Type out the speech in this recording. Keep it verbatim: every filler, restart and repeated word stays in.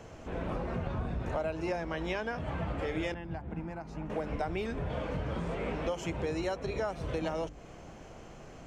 Para el día de mañana, que vienen las primeras cincuenta mil dosis pediátricas de las dos